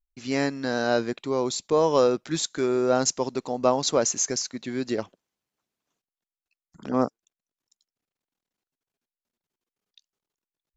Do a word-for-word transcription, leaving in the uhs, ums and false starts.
viennent euh, avec toi au sport euh, plus qu'un sport de combat en soi, c'est ce que ce que tu veux dire. Ouais.